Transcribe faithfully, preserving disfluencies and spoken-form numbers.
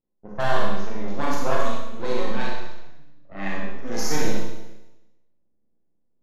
The following is that he was once walking late at night uh, through the city,